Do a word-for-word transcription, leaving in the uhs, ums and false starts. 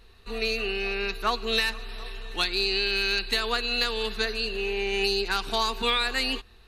من فضله وإن تولوا فإني أخاف عليكم